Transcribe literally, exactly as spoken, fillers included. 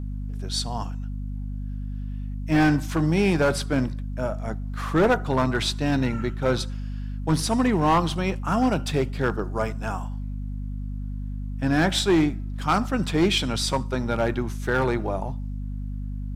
this on. And for me, that's been a, a critical understanding, because when somebody wrongs me, I want to take care of it right now. And actually, confrontation is something that I do fairly well.